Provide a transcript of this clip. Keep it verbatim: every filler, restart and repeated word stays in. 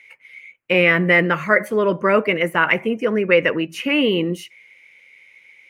And then the heart's a little broken is that I think the only way that we change